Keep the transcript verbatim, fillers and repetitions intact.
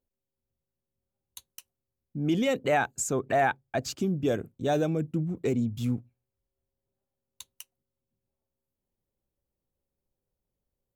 Miliyan ɗaya sau ɗaya a cikin biyar ya zama dubu ɗari biyu.